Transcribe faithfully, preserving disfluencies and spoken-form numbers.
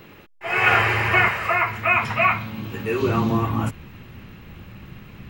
The new Elma